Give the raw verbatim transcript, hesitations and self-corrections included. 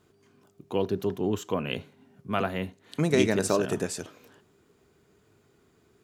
kun oltiin tultu uskoon, niin mä lähdin... Minkä ikäinen sä olit itse siellä?